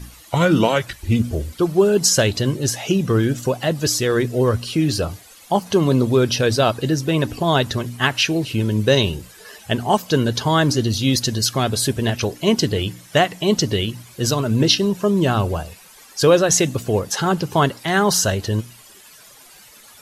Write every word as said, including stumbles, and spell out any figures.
I like people. The word Satan is Hebrew for adversary or accuser. Often when the word shows up, it has been applied to an actual human being. And often the times it is used to describe a supernatural entity, that entity is on a mission from Yahweh. So as I said before, it's hard to find our Satan